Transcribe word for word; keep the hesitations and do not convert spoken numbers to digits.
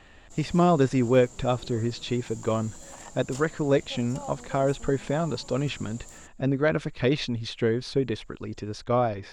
He smiled as he worked after his chief had gone, at the recollection of Kara's profound astonishment and the gratification he strove so desperately to disguise.